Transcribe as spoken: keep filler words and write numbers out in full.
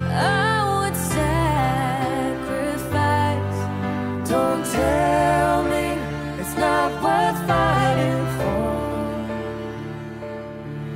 I would sacrifice. Don't tell me it's not worth fighting for.